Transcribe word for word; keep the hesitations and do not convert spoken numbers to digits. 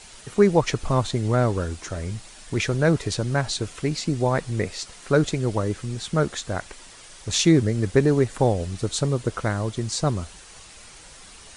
If we watch a passing railroad train, we shall notice a mass of fleecy white mist floating away from the smokestack, assuming the billowy forms of some of the clouds in summer.